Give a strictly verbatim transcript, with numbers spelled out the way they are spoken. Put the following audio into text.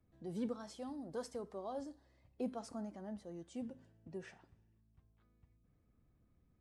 de vibrations, d'ostéoporose, et parce qu'on est quand même sur YouTube, de chats.